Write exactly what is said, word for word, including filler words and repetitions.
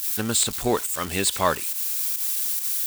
unanimous support from his party.